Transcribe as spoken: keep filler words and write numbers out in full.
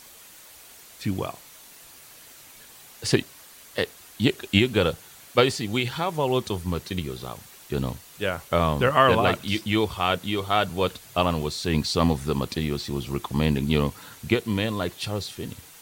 too well. So uh, you you gotta, but you see, we have a lot of materials out. You know. Yeah. Um, there are a lot. Like you, you had you had what Alan was saying. Some of the materials he was recommending. You know, get men like Charles Finney.